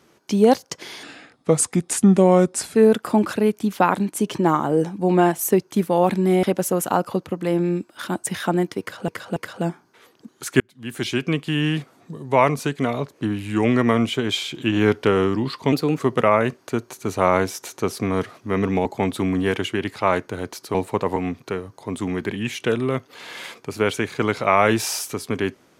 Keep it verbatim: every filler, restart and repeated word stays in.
Was gibt es denn da jetzt für konkrete Warnsignale, wo man sollte wahrnehmen, eben so ein Alkoholproblem kann, sich kann entwickeln kann? Es gibt wie verschiedene Warnsignale. Bei jungen Menschen ist eher der Rauschkonsum verbreitet. Das heisst, dass man, wenn man mal konsumieren Schwierigkeiten hat, soll von den Konsum wieder einstellen. Das wäre sicherlich eins, dass man dort